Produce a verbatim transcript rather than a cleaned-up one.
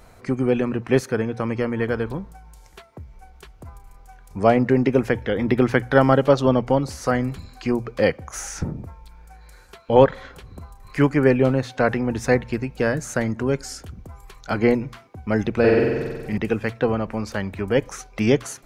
Q की value हम replace करेंगे तो हमें क्या मिलेगा, देखो y into integral factor, integral factor हमारे पास one upon sine cube x, और q की वैल्यू हमने स्टार्टिंग में डिसाइड की थी क्या है, sign to x, again multiply integral factor one upon sine cube x D x